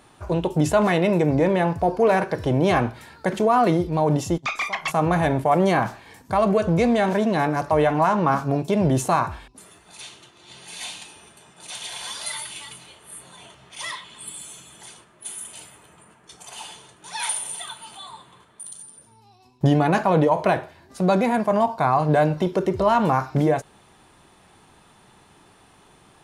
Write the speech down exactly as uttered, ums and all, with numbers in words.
untuk bisa mainin game-game yang populer kekinian, kecuali mau disiksa sama handphonenya. Kalau buat game yang ringan atau yang lama mungkin bisa. Gimana kalau dioprek? Sebagai handphone lokal dan tipe-tipe lama, biasa